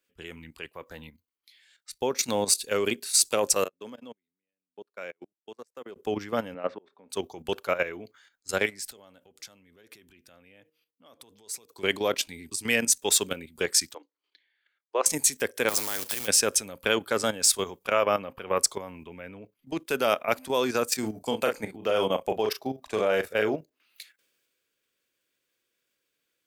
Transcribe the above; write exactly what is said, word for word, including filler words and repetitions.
príjemným prekvapením. Spoločnosť Eurit, správca doménových .eu, pozastavil používanie názvov s koncovkou .eu zaregistrované občanmi Veľkej Británie, no a to v dôsledku regulačných zmien spôsobených Brexitom. Vlastníci tak teraz majú tri mesiace na preukázanie svojho práva na prevádzkovanú doménu, buď teda aktualizáciu kontaktných údajov na pobočku, ktorá je v é ú,